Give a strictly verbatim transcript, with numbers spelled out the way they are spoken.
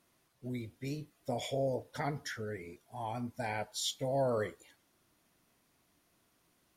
We beat the whole country on that story.